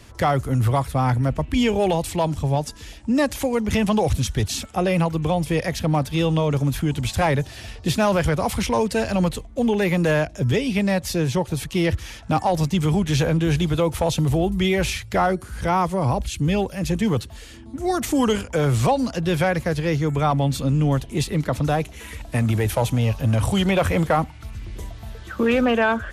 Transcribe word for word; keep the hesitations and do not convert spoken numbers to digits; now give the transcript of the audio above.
Kuik, een vrachtwagen met papierrollen, had vlam gevat. Net voor het begin van de ochtendspits. Alleen had de brandweer extra materieel nodig om het vuur te bestrijden. De snelweg werd afgesloten en om het onderliggende wegennet uh, zocht het verkeer naar alternatieve routes. En dus liep het ook vast in bijvoorbeeld Beers, Kuik, Graven, Haps, Mil en Sint-Hubert. Woordvoerder uh, van de veiligheidsregio Brabant-Noord is Imka van Dijk. En die weet vast meer. Een uh, goedemiddag, Imka. Goedemiddag.